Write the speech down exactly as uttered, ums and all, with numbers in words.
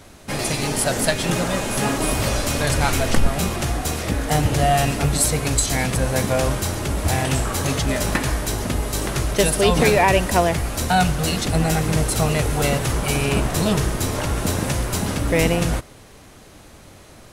Taking subsections of it, so there's not much known. And then I'm just taking strands as I go and bleaching it. Just, just bleach over. Or are you adding color? Um, bleach, and then I'm going to tone it with a blue. Pretty.